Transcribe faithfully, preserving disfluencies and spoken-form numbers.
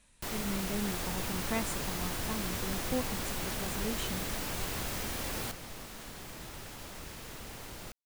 reminding that I can press it on our thumb the importance of this resolution.